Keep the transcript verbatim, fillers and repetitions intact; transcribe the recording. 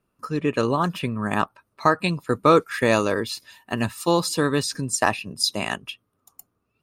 Included a launching ramp, parking for boat trailers, and a full-service concession stand.